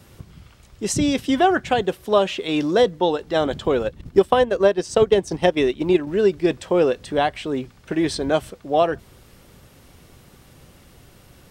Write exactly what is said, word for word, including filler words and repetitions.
You see, if you've ever tried to flush a lead bullet down a toilet, you'll find that lead is so dense and heavy that you need a really good toilet to actually produce enough water.